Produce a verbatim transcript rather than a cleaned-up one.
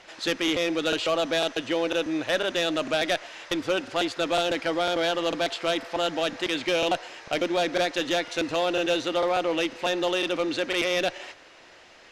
Zippy Hand with a shot about to join it and head it down the bagger. In third place, Navona Corona out of the back straight, followed by Ticker's Girl. A good way back to Jackson Tynan as the Dorado Leap. Flame the leader from Zippy Hand.